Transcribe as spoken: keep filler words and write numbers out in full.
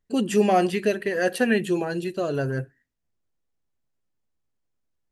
कुछ जुमांजी करके, अच्छा नहीं जुमांजी तो अलग है।